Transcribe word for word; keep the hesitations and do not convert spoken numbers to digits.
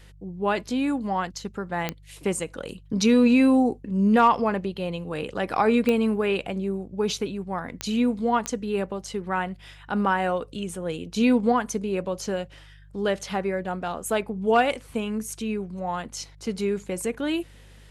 what do you want to prevent physically? Do you not want to be gaining weight? Like, are you gaining weight and you wish that you weren't? Do you want to be able to run a mile easily? Do you want to be able to lift heavier dumbbells? Like, what things do you want to do physically?